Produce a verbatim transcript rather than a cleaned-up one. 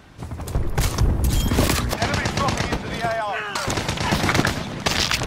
Enemy dropping into the A R.